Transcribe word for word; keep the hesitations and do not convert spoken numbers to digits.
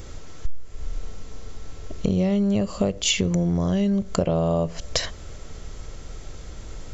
я не хочу майнкрафт